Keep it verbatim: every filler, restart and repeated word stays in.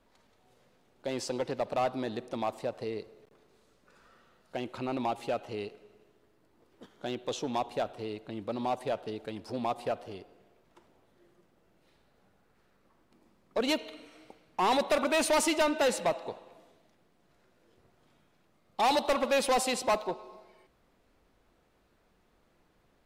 कई संगठित अपराध में लिप्त माफिया थे, कई खनन माफिया थे, कई पशु माफिया थे, कई वन माफिया थे, कई भू माफिया थे। और ये आम उत्तर प्रदेशवासी जानता है इस बात को, आम उत्तर प्रदेशवासी इस बात को।